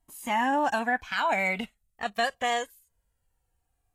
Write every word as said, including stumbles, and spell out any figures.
so overpowered about this.